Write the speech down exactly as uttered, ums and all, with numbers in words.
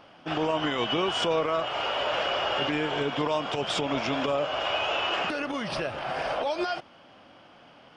Bulamıyordu. Sonra bir duran top sonucunda. Bu işte. Onlar